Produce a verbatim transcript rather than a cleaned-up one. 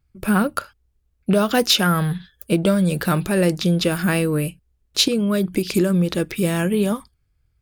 Park dok acam idonyo i Kampala Jinja Highway ci ngwec pi kilomita pyeraryo